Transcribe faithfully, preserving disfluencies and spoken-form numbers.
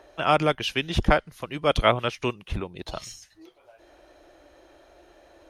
Steinadler Geschwindigkeiten von über dreihundert Stundenkilometern.